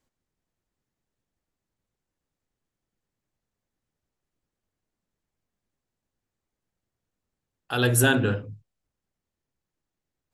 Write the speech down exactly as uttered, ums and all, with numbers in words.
الكسندر.